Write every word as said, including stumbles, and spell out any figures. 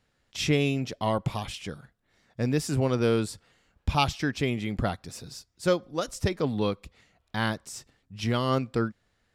change our posture. And this is one of those posture changing practices. So let's take a look at John thirteen.